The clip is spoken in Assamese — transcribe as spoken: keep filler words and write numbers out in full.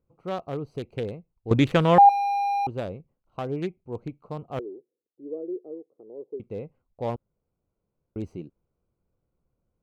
মালহোত্ৰা আৰু শ্বেখে অডিশ্যনৰ পৰ্যায় শাৰীৰিক প্ৰশিক্ষণ আৰু তিৱাৰী আৰু খানৰ সৈতে কৰ্ম কৰিছিল।